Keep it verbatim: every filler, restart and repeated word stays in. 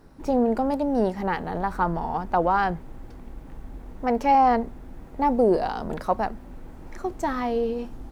จริงมันก็ไม่ได้มีขนาดนั้นแหละค่ะหมอแต่ว่ามันแค่น่าเบื่อเหมือนเขาแบบเข้าใจ